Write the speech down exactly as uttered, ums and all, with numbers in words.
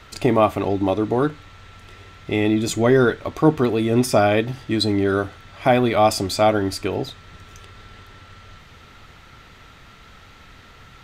It came off an old motherboard. And you just wire it appropriately inside using your highly awesome soldering skills.